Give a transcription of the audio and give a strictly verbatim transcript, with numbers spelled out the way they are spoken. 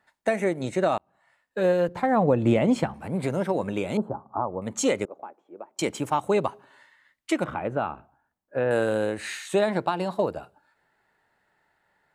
但是你知道，呃，他让我联想吧，你只能说我们联想啊，我们借这个话题吧，借题发挥吧。这个孩子啊，呃，虽然是八零后的。